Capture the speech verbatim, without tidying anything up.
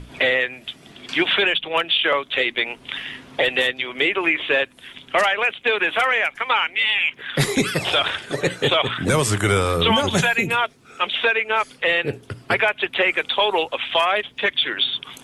and you finished one show taping, and then you immediately said, all right, let's do this. Hurry up. Come on. Yeah. so, so that was a good... Uh, so I'm setting up. I'm setting up, and I got to take a total of five pictures